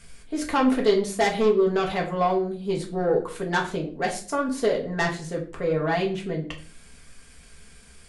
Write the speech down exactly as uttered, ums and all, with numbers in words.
His confidence that he will not have long his walk for nothing rests on certain matters of prearrangement.